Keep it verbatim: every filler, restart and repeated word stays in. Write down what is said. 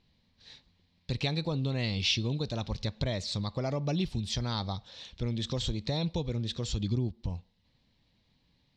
perché anche quando ne esci comunque te la porti appresso, ma quella roba lì funzionava per un discorso di tempo, per un discorso di gruppo.